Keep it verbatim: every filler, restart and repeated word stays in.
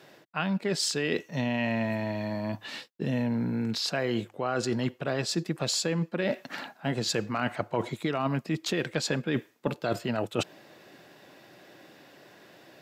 anche se eh, ehm, sei quasi nei pressi, ti fa sempre, anche se manca pochi chilometri, cerca sempre di portarti in autostrada.